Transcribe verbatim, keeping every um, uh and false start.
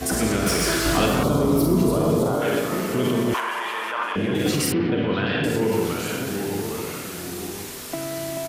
Ale